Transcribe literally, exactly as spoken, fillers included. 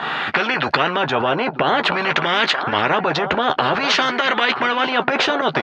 સાયકલની દુકાનમાં જવાની પાંચ મિનિટમાં જ મારા બજેટમાં આવી શાનદાર બાઇક મળવાની અપેક્ષા નહોતી.